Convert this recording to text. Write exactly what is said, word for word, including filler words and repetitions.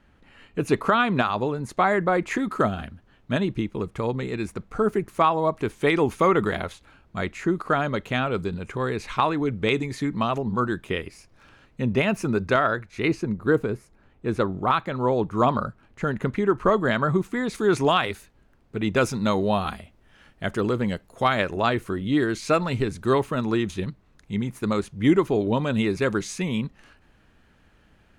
It's a crime novel inspired by true crime. Many people have told me it is the perfect follow-up to Fatal Photographs, my true crime account of the notorious Hollywood bathing suit model murder case. In Dance in the Dark, Jason Griffith is a rock and roll drummer turned computer programmer who fears for his life, but he doesn't know why. After living a quiet life for years, suddenly his girlfriend leaves him. He meets the most beautiful woman he has ever seen.